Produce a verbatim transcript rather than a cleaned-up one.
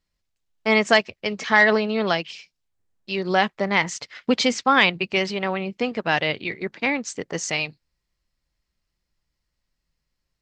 And it's like entirely new, like you left the nest, which is fine because, you know, when you think about it, your your parents did the same.